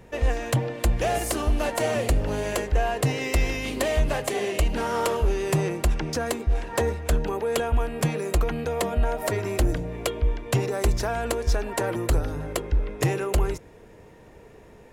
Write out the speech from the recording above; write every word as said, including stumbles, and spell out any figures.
Chalo chantaluka.